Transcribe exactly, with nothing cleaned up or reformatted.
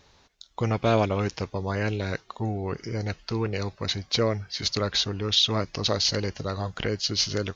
Kuna päeval mõjutab oma jälle Kuu ja Neptuuni opositsioon, siis tuleks sul just suhete osas säilitada konkreetsus ja selgus.